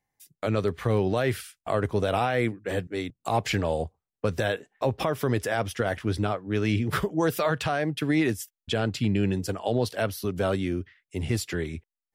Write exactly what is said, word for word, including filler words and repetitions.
another pro-life article that I had made optional, but that apart from its abstract was not really worth our time to read. It's John T. Noonan's An Almost Absolute Value in History.